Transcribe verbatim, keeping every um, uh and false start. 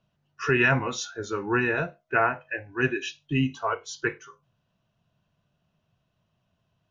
Priamos has a rare, dark and reddish D-type spectrum.